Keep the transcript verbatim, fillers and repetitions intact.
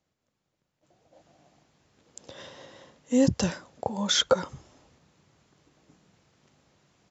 это кошка